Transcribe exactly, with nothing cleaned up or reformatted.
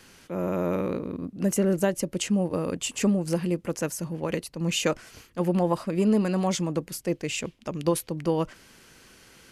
націоналізація, чому, чому взагалі про це все говорять? Тому що в умовах війни ми не можемо допустити, щоб там доступ до